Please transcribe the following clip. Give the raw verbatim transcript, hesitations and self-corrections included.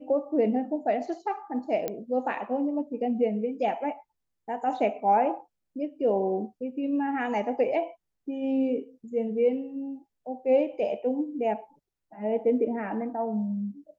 cốt truyện hơn, không phải là xuất sắc, hắn sẽ vừa phải thôi, nhưng mà chỉ cần diễn viên đẹp ấy là tao sẽ coi. Như kiểu cái phim Hàn này tao kể ấy thì diễn viên ok, trẻ trung, đẹp, đấy, tên tiếng Hàn nên tao